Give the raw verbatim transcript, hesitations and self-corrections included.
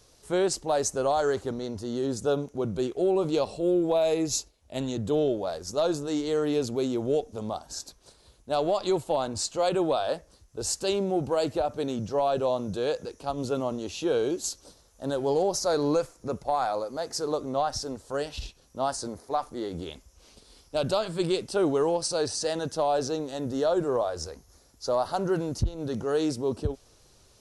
First place that I recommend to use them would be all of your hallways and your doorways. Those are the areas where you walk the most. Now what you'll find straight away, the steam will break up any dried on dirt that comes in on your shoes, and it will also lift the pile. It makes it look nice and fresh, nice and fluffy again. Now don't forget too, we're also sanitizing and deodorizing. So one hundred ten degrees will kill